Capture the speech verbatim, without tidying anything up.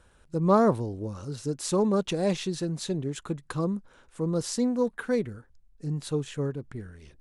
The marvel was that so much ashes and cinders could come from a single crater in so short a period.